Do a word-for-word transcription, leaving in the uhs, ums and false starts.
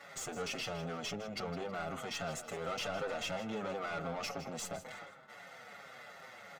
صداشو شنیده باشین، این جمله معروفش هست: تهران شهر قشنگیه ولی مردماش خوب نیستن.